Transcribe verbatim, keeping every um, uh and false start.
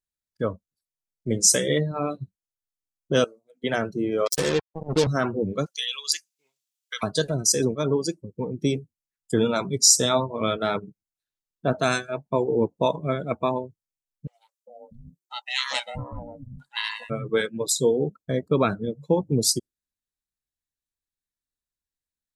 Kiểu, mình sẽ, ơ bây giờ đi làm thì, ờ, sẽ vô hàm hùng các cái logic, về bản chất là sẽ dùng các logic của công nghệ thông tin, kiểu như làm Excel hoặc là làm data PowerPo a, Power ờ, về một số cái cơ bản như code một xíu.